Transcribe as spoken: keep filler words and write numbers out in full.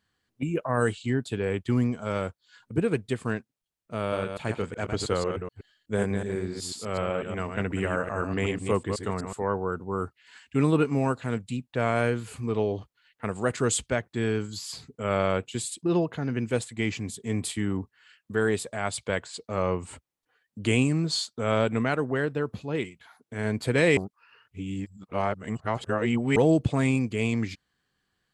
We are here today doing a, a bit of a different uh, type of episode than is uh, you know going to be our, our main focus going forward. We're doing a little bit more kind of deep dive, little kind of retrospectives, uh, just little kind of investigations into various aspects of games, uh, no matter where they're played. And today, he uh, role-playing games.